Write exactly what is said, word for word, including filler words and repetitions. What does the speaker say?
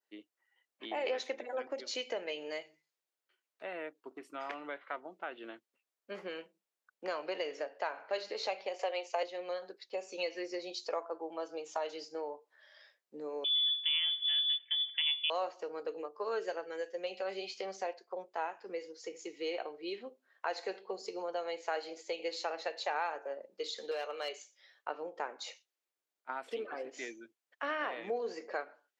E, e é, eu acho que é pra ela curtir também, né? É, porque senão ela não vai ficar à vontade, né? Uhum. Não, beleza, tá. Pode deixar que essa mensagem eu mando, porque assim, às vezes a gente troca algumas mensagens no... no... eu mando alguma coisa, ela manda também, então a gente tem um certo contato, mesmo sem se ver ao vivo. Acho que eu consigo mandar uma mensagem sem deixar ela chateada, deixando ela mais à vontade. Ah, sim, com certeza. Ah, é... música.